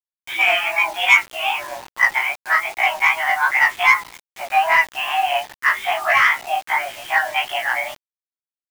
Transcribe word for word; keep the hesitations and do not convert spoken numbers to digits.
se refiere a que a través de más de treinta años de democracia se tenga que asegurar esta decisión de que lo del